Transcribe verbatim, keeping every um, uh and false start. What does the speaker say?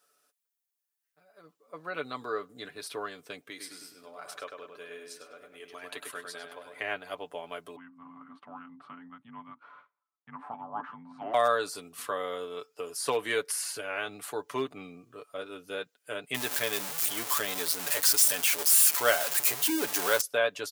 I've read a number of you know historian think pieces in the last couple of days uh, in the Atlantic, for example. Anne Applebaum, I believe, a historian saying that you know that you know for the Russian Tsars and for the Soviets and for Putin uh, that an independent Ukraine is an existential threat. Could you address that just